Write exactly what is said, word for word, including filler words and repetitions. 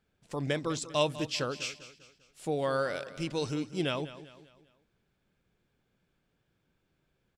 for members of the church, for people who, you know,